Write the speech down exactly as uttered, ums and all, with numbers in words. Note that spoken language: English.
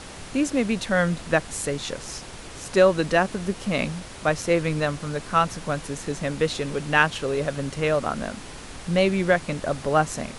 These may be termed vexatious. Still, the death of the king, by saving them from the consequences his ambition would naturally have entailed on them, may be reckoned a blessing,